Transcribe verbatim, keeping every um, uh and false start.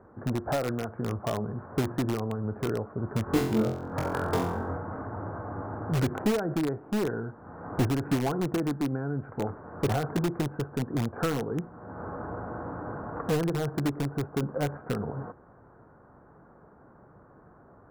It can be pattern matching on file names. Please see the online material for the complete list. The key idea here is that if you want your data to be manageable, it has to be consistent internally, and it has to be consistent externally.